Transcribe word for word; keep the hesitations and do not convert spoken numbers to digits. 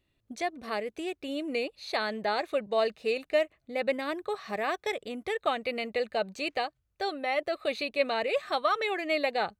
जब भारतीय टीम ने शानदार फुटबॉल खेलकर लेबनान को हराकर इंटरकॉन्टिनेंटल कप जीता तो मैं तो खुशी के मारे हवा में उड़ने लगा।